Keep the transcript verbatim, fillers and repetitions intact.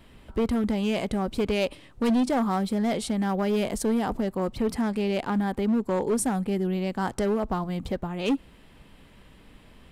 ပေထုံထန်ရဲ့အတော်ဖြစ်တဲ့ဝန်ကြီးချုပ်ဟောင်းရင်လက်ရှင်နာဝဲရဲ့အစိုးရအဖွဲ့ကိုဖြုတ်ချခဲ့တဲ့အာဏာသိမ်းမှုကိုဦးဆောင်ခဲ့သူတွေကတအုပ်အပါဝင်ဖြစ်ပါတယ်